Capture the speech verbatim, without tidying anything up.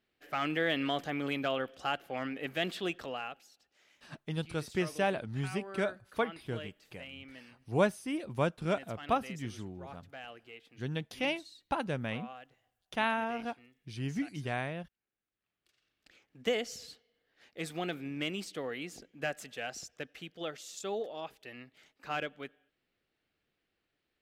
founder and multi-million dollar platform eventually collapsed. Et notre spécial musique folklorique. Voici votre pensée du jour. Je ne crains pas demain, car j'ai vu hier. This is one of many stories that suggest that people are so often caught up with